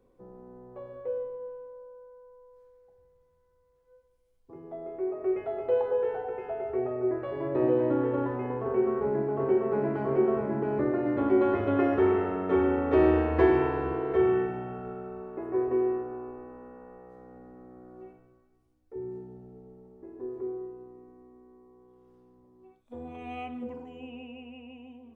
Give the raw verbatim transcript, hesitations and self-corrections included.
Ambro